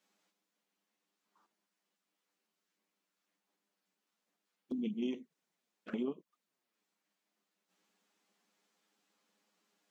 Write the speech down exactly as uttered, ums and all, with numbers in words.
ايه. ايوه.